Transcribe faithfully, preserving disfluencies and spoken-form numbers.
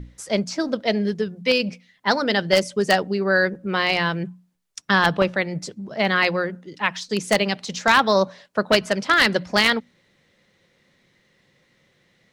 until the, and the, the big element of this was that we were, my um, uh, boyfriend and I were actually setting up to travel for quite some time. The plan